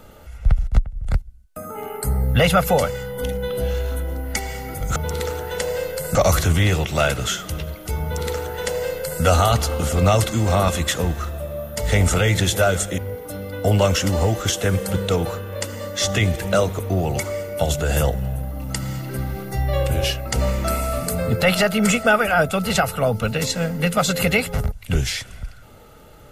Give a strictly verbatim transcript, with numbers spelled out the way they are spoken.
Lees maar voor. Geachte wereldleiders. De haat vernauwt uw havix ook. Geen vredesduif in. Ondanks uw hooggestemd betoog stinkt elke oorlog als de hel. Dus. Zet die muziek maar weer uit, want het is afgelopen. Dit, is, uh, dit was het gedicht. Dus.